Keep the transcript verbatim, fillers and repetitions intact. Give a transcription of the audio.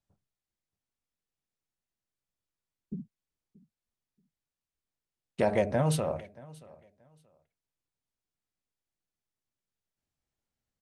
क्या कहते हैं उसे? और